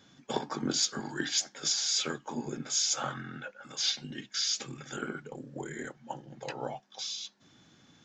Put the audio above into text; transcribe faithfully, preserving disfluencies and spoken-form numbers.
Alchemists reached the circle in the sun, and the snake slithered away among the rocks.